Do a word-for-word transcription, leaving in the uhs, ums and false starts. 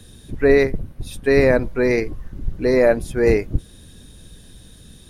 Spray, stray and pray, play and sway.